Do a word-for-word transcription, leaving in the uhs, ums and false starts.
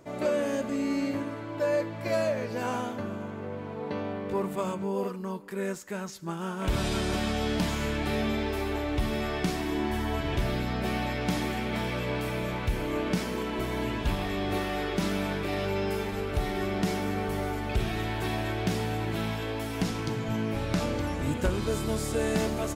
pedirte que ya, por favor, no crezcas más. Y tal vez no sepas